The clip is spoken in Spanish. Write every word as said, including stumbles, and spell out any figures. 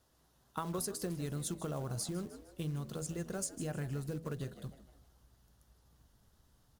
Ambos extendieron su colaboración en otras letras y arreglos del proyecto.